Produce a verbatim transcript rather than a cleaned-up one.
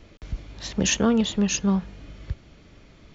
смешно не смешно